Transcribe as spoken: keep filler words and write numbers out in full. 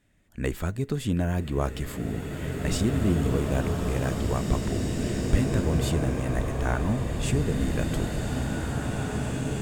na ibangetwo ciĩna rangi wa kĩbuu na ciĩ thĩinĩ wa ithandũkũ rĩa rangi wa purple. Pentagon ciĩna mĩena ĩtano, ciothe nĩ ithatũ.